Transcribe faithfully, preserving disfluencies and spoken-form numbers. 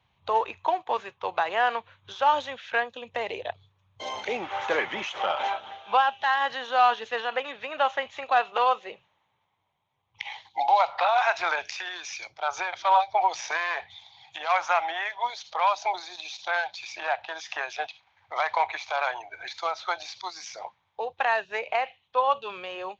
cantor e compositor baiano Jorge Franklin Pereira. Entrevista. Boa tarde, Jorge. Seja bem-vindo ao cento e cinco às doze. Boa tarde, Letícia. Prazer falar com você e aos amigos próximos e distantes e aqueles que a gente vai conquistar ainda. Estou à sua disposição. O prazer é todo meu.